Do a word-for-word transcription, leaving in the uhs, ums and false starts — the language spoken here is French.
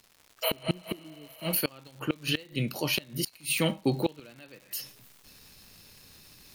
Cette mutualisation fera donc l'objet d'une prochaine discussion au cours de la navette.